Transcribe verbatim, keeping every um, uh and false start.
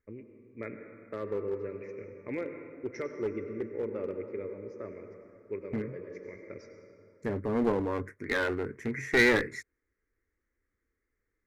Ben daha doğru olacağını düşünüyorum. Ama uçakla gidilip orada araba kiralaması daha mantıklı. Buradan arabayla çıkmaktansa. Ya bana da o mantıklı geldi. Çünkü şeye işte